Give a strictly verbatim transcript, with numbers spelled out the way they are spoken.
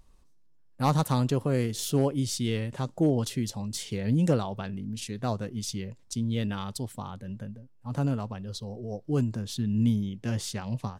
然后他常常就会说一些他过去从前一个老板里面学到的一些经验啊、做法等等的。然后他那个老板就说：“我问的是你的想法